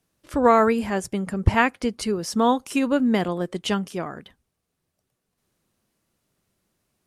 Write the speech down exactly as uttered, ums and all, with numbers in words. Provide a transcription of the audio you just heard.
Ferrari has been compacted to a small cube of metal at the junkyard.